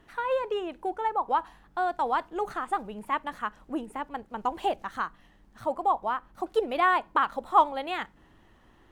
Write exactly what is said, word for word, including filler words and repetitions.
ให้อดีตกูก็เลยบอกว่าเออแต่ว่าลูกค้าสั่งวิงแซบนะคะวิงแซบมันมันต้องเผ็ดอะค่ะเขาก็บอกว่าเขากินไม่ได้ปากเขาพองแล้วเนี่ย